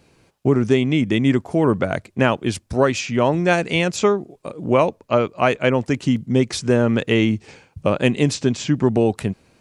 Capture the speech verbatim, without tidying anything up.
What do they need? They need a quarterback. Now, is Bryce Young that answer? Uh, well, uh, I, I don't think he makes them a uh, an instant Super Bowl contender.